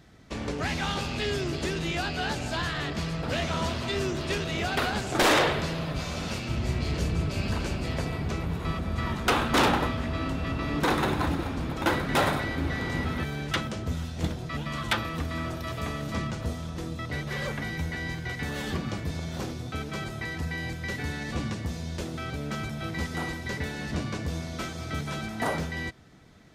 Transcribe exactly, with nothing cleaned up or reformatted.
Break on through to the other side. Break on through to the other side.